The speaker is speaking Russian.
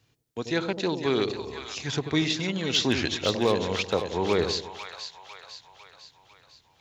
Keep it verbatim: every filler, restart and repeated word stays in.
Вот я хотел бы каких-то пояснений услышать от главного штаба ВВС.